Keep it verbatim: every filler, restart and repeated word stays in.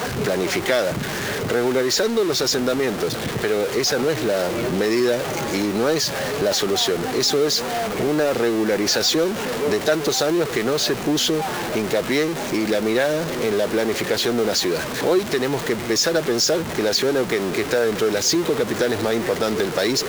planificada, regularizando los asentamientos, pero esa no es la medida y no es la solución. Eso es una regularización de tantos años que no se puso hincapié y la mirada en la planificación de una ciudad. Hoy tenemos que empezar a pensar que la ciudad de Neuquén, que está dentro de las cinco capitales más importantes del país,